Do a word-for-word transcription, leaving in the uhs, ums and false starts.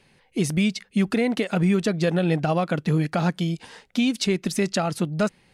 इस बीच यूक्रेन के अभियोजक जनरल ने दावा करते हुए कहा कि कीव क्षेत्र से चार सौ दस